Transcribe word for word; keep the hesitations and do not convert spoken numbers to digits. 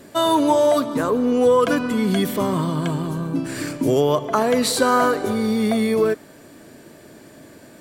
我有我的地方，我爱上一位